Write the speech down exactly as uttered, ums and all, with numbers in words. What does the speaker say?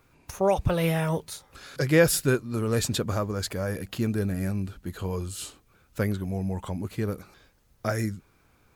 properly out. I guess the, the relationship I had with this guy, it came to an end because things got more and more complicated. I